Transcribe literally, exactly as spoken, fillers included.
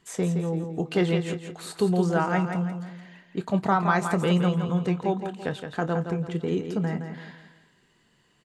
sem o, o que a gente costuma usar, então, e comprar mais também não, não tem como, porque acho que cada um tem direito, né?